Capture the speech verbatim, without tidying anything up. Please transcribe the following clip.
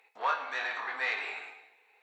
One minute remaining.